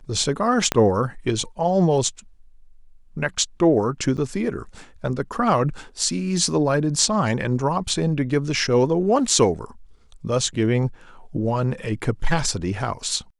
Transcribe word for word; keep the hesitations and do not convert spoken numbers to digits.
The cigar store is almost next door to the theater, and the crowd sees the lighted sign and drops in to give the show the once-over, thus giving one a capacity house.